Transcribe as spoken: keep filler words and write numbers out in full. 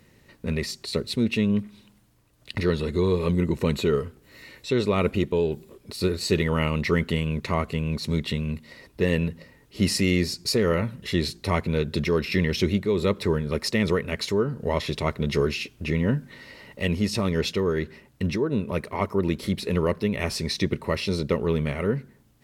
Then they start smooching. Jordan's like, oh, I'm going to go find Sarah. So there's a lot of people sitting around, drinking, talking, smooching. Then he sees Sarah. She's talking to, to George Junior So he goes up to her and like stands right next to her while she's talking to George Junior And he's telling her a story. And Jordan like awkwardly keeps interrupting, asking stupid questions that don't really matter.